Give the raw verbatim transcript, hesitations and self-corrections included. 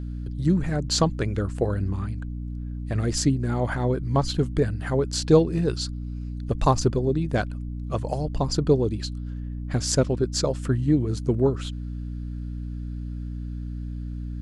You had something, therefore, in mind, and I see now how it must have been, how it still is, the possibility that, of all possibilities, has settled itself for you as the worst.